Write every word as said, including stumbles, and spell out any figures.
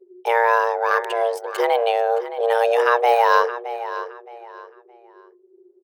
era Raptors, kind of new. You know, you have a uh,